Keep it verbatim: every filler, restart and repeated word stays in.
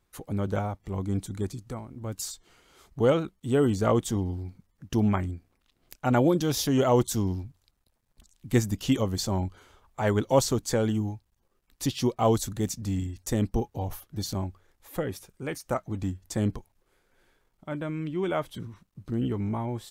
for another plugin to get it done. But well, here is how to do mine. And I won't just show you how to get the key of a song. I will also tell you, teach you how to get the tempo of the song. First, let's start with the tempo. And um, you will have to bring your mouse